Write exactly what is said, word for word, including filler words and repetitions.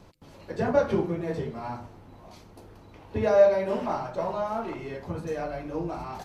အကြမ်းဖက်ဖြိုခွင်းတဲ့အချိန်မှာတရားရဂိုင်နှုန်းမှာကျောင်းသားတွေရဲ့ခုနှစ်ဆယ်ရာခိုင်နှုန်းက